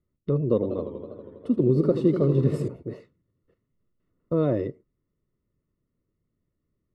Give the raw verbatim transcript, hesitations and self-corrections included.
なんだろうな。ちょっと難しい感じですよね。はい。